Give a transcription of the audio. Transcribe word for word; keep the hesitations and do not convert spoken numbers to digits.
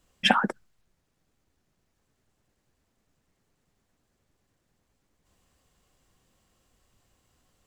啥的。